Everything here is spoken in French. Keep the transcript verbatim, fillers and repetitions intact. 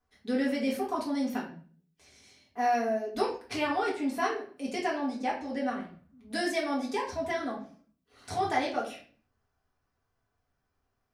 de lever des fonds quand on est une femme. Euh, donc, clairement, être une femme était un handicap pour démarrer. Deuxième handicap, trente et un ans. trente à l'époque.